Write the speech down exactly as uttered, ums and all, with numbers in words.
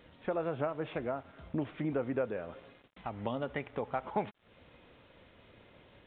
se ela já já vai chegar no fim da vida dela. A banda tem que tocar com